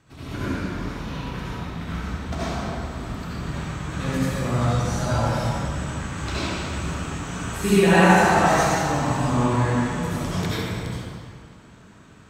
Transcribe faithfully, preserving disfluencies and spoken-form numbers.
See, that's